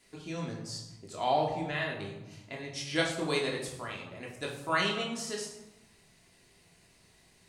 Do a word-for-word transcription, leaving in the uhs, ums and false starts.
humans. It's all humanity. And it's just the way that it's framed. And if the framing system